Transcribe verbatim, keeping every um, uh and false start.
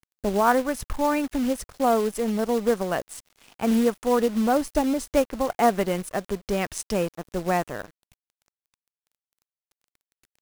The water was pouring from his clothes in little rivulets, and he afforded most unmistakable evidence of the damp state of the weather.